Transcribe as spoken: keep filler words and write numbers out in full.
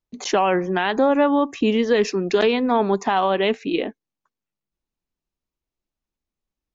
شارژ نداره و پریزشون جای نامتعارفیه.